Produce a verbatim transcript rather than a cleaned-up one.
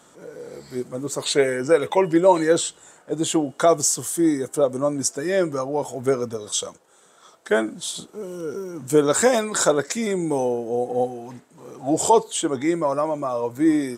בנוסח שזה, לכל וילון יש איזשהו קו סופי, יפה, הוילון מסתיים והרוח עוברת דרך שם. כן? ולכן חלקים או, או, או רוחות שמגיעים מהעולם המערבי,